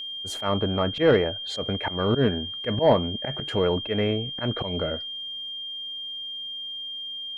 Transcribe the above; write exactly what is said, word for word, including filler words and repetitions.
is found in Nigeria, southern Cameroon, Gabon, Equatorial Guinea, and Congo.